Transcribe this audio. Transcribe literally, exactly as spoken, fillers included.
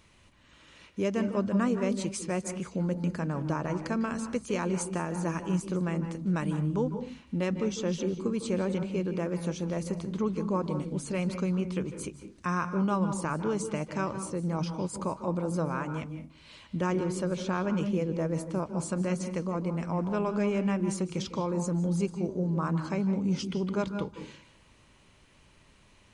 Jedan od najvećih svetskih umetnika na udaraljkama, specijalista za instrument marimbu, Nebojša Živković je rođen hiljadu devetsto šezdeset druge. godine u Sremskoj Mitrovici, a u Novom Sadu je stekao srednjoškolsko obrazovanje. Dalje usavršavanje hiljadu devetsto osamdesete. godine odvelo ga je na visoke škole za muziku u Mannheimu i Stuttgartu,